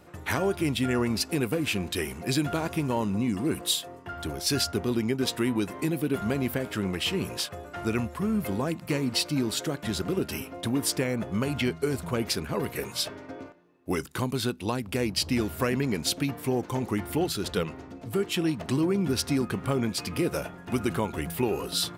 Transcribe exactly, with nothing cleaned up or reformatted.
Howick Engineering's innovation team is embarking on new routes to assist the building industry with innovative manufacturing machines that improve light gauge steel structures' ability to withstand major earthquakes and hurricanes. With composite light gauge steel framing and speed floor concrete floor system, virtually gluing the steel components together with the concrete floors.